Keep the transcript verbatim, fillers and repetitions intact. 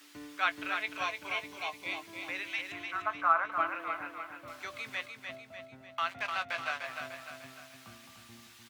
ਘਟ ਰਹੇ ਕਾਰਪੋਰੇਟ ਮੁਨਾਫੇ ਮੇਰੇ ਲਈ ਚਿੰਤਾ ਦਾ ਕਾਰਨ ਬਣ ਰਹੇ ਹਨ ਕਿਉਂਕਿ ਮੈਨੂੰ ਮੈਨੂੰ ਮਾਨ ਕਰਨਾ ਪੈਂਦਾ ਹੈ।